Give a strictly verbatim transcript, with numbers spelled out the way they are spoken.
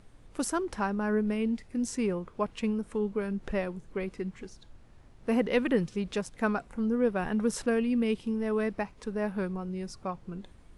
For some time I remained concealed, watching the full-grown pair with great interest. They had evidently just come up from the river, and were slowly making their way back to their home on the escarpment.